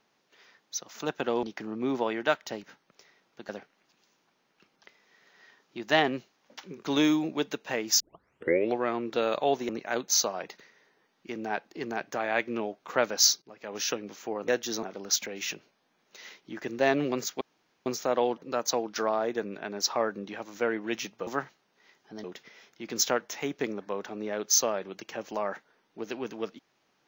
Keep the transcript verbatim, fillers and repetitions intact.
So flip it over, you can remove all your duct tape together. You then glue with the paste all around uh, all the on the outside in that in that diagonal crevice, like I was showing before, the edges on that illustration. You can then, once once that all that's all dried and, and is hardened, you have a very rigid boat, and then you can start taping the boat on the outside with the Kevlar with it with with